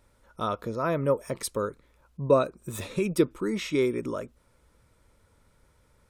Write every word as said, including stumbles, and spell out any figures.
because uh, I am no expert, but they depreciated like